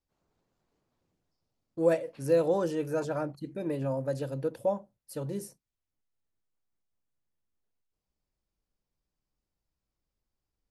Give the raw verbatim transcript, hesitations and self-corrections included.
Ouais, zéro, j'exagère un petit peu, mais genre, on va dire deux trois sur dix.